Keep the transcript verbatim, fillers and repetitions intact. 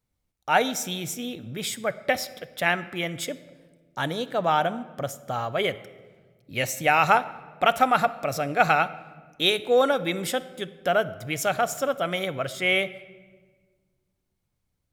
I C C विश्वटेस्ट् championship अनेकवारं प्रस्तावयत्, यस्याः प्रथमः प्रसङ्गः एकोनविंशत्युत्तरद्विसहस्रतमे वर्षे